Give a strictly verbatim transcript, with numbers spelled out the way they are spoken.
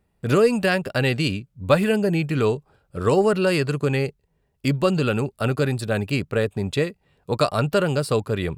Rowing tank అనేది బహిరంగ నీటిలో రోవర్ల ఎదుర్కొనే ఇబ్బందులను అనుకరించడానికి ప్రయత్నించే ఒక అంతరంగ సౌకర్యం.